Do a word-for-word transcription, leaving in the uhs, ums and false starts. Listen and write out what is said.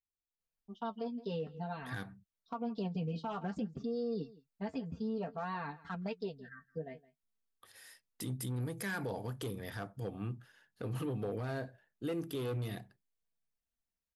ชอบเล่นเกมใช่ป่ะครับชอบเล่นเกมสิ่งที่ชอบแล้วสิ่งที่แล้วสิ่งที่แบบว่าทำได้เก่งอะค่ะคืออะไรจริงๆไม่กล้าบอกว่าเก่งเลยครับผมสมมติผมบอกว่าเล่นเกมเนี่ย